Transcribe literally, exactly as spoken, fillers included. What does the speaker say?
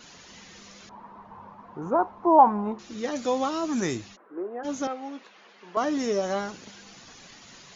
Запомни, я главный, меня зовут Валера.